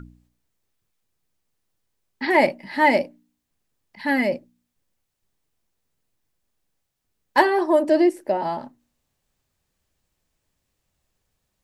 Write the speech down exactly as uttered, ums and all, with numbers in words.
はい、はい、はい。ああ、本当ですか？